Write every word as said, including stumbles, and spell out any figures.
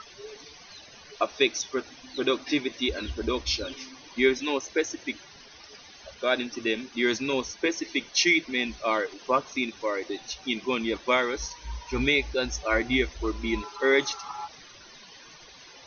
affects pro productivity and production. There is no specific, according to them, there is no specific treatment or vaccine for the chikungunya virus. Jamaicans are therefore being urged